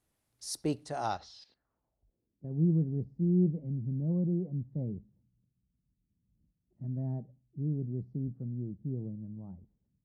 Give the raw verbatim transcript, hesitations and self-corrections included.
Speak to us. That we would receive in humility and faith, and that we would receive from you healing and life.